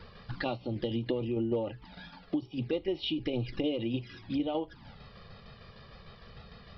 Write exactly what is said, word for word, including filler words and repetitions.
acasă în teritoriul lor. Usipetes și Tenchteri erau